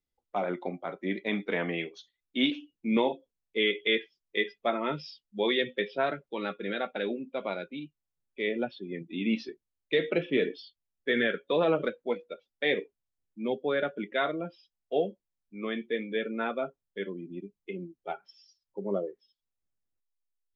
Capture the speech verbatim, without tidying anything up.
para el compartir entre amigos. Y no eh, es, es para más. Voy a empezar con la primera pregunta para ti, que es la siguiente. Y dice, ¿qué prefieres? ¿Tener todas las respuestas, pero no poder aplicarlas, o no entender nada, pero vivir en paz? ¿Cómo la ves?